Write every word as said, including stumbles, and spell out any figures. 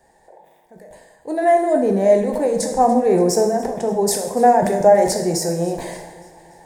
ဟုတ်ကဲ့ဦးနန်းနိုင်တို့အနေနဲ့လူခွေချိုးဖောက်မှုတွေကိုစုံစမ်းဖော်ထုတ်ဖို့ဆိုတော့ခုနကပြောသွားတဲ့အချက်တွေဆိုရင်